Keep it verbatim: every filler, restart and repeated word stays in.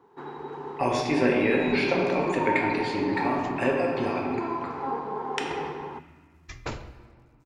Aus dieser Ehe stammt auch der bekannte Chemiker Albert Ladenburg.